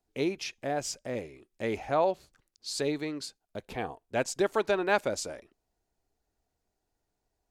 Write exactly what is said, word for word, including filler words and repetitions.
H S A, a health savings account. That's different than an F S A.